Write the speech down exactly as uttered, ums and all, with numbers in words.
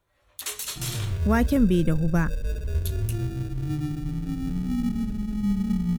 Waken bai dahu ba.